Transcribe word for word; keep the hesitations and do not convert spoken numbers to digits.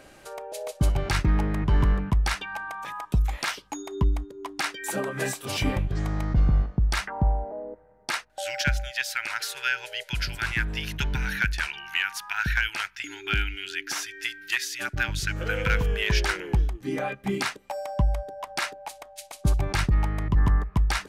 Celé mesto žije. Zúčastnite sa masového vypočúvania týchto páchateľov. Viac páchajú na T-Mobile Music City desiateho septembra v Piešťanoch. vé í pé